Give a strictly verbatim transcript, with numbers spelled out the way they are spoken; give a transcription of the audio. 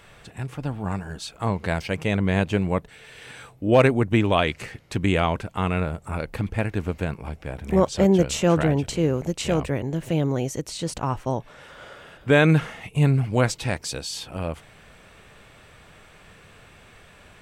And for the runners, oh gosh, I can't imagine what what it would be like to be out on a, a competitive event like that. And well, and the children tragedy. too, the children, yeah. the families, it's just awful. Then in West Texas, uh,